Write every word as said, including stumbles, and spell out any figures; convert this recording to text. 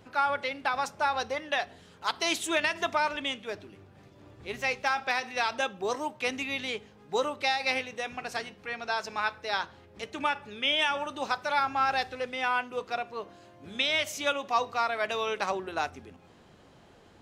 ලංකාවට එන්න අවස්ථාව දෙන්න අතීස්සුවේ නැද්ද පාර්ලිමේන්තුව ඇතුලේ? ඒ නිසා ඉතා පැහැදිලි අද බොරු කෙඳිවිලි බොරු කෑ ගැහිලි දැම්මට සජිත් ප්‍රේමදාස මහත්තයා එතුමත් මේ අවුරුදු හතරමාර ඇතුලේ මේ ආණ්ඩුව කරපු මේ සියලු පෞකාර වැඩවලට හවුල් වෙලා තිබෙනවා.